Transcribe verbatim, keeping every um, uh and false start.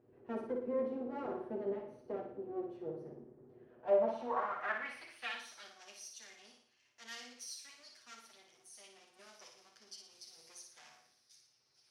has prepared you well for the next step you have chosen. I wish you all every success on life's journey, and I am extremely confident in saying I know that you will continue to make us proud.